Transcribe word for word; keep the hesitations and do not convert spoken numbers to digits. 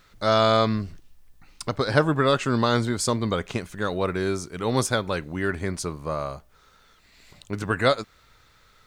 Um, I put heavy production reminds me of something, but I can't figure out what it is. It almost had like weird hints of uh, like the